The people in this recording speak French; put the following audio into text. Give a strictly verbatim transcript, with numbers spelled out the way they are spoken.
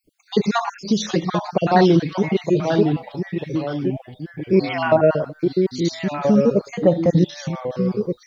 Si je fréquente pas mal les groupes, les orales, les groupes, les orales, et, euh, et je suis toujours très attaché